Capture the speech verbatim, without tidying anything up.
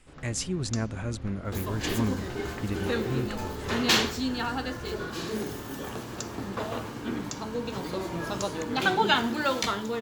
As he was now the husband of a rich woman, he did not need twelve. 왜냐면 지인이 하겠지. 한국인 없어. 근데 한국에 안 보려고 간 거야.